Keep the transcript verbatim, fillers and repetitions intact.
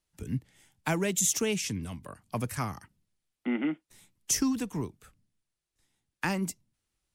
a registration number of a car mm-hmm. to the group. And